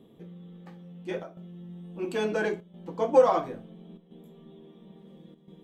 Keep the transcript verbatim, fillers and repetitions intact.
कि उनके अंदर एक तकब्बुर आ गया।